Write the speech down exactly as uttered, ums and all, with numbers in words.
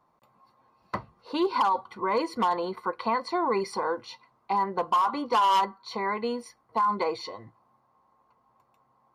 He helped raise money for cancer research and the Bobby Dodd Charities Foundation.